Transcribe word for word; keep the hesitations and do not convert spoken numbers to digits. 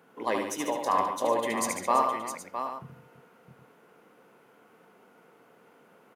荔枝落站再轉城巴。